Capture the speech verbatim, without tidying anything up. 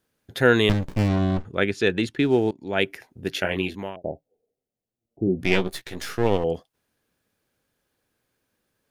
turn into like I said, these people like the Chinese model to be able to control